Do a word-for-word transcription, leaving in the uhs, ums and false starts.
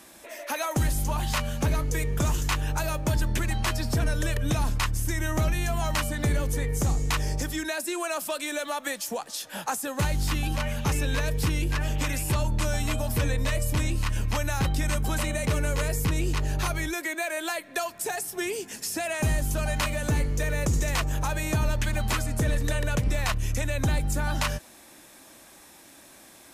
I got wristwatch, I got big Glock, I got a bunch of pretty bitches tryna lip lock. See the rollie on my wrist and it on TikTok. If you nasty when I fuck you, let my bitch watch. I said right cheek, I said left cheek. Hit it so good, you gon' feel it next week. When I kill a pussy, they gon' arrest me. I be looking at it like, don't test me. Say that ass on a nigga like that, that, that. I be all up in the pussy till there's nothing up there. In the nighttime